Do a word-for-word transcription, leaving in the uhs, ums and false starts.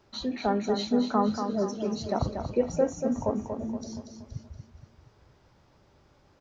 National Transitional Council has reached out, gives us some confidence.